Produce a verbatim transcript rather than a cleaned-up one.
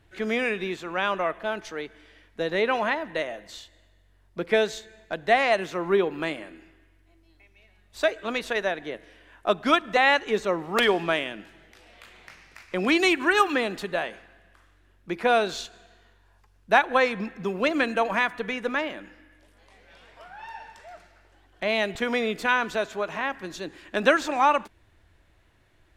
communities around our country that they don't have dads, because a dad is a real man. Amen. Say, let me say that again. A good dad is a real man. And we need real men today, because that way the women don't have to be the man. And too many times that's what happens. And, and there's a lot of